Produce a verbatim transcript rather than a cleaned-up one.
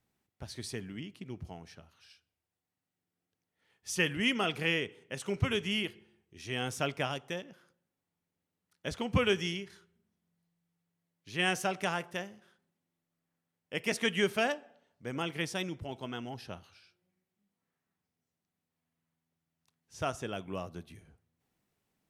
Parce que c'est lui qui nous prend en charge. C'est lui, malgré... Est-ce qu'on peut le dire? J'ai un sale caractère? Est-ce qu'on peut le dire? J'ai un sale caractère? Et qu'est-ce que Dieu fait? Ben, malgré ça, il nous prend quand même en charge. Ça, c'est la gloire de Dieu.